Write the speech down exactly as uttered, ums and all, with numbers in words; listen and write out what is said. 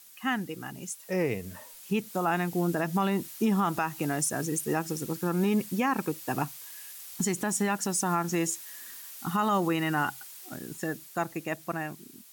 Candymanista? En. Hittolainen kuuntele. Mä olin ihan pähkinöissään siis jaksossa, koska se on niin järkyttävä. Siis tässä jaksossahan siis Halloweenina se Tarkki Kepponen